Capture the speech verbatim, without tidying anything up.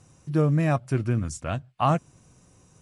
Dövme yaptırdığınızda, art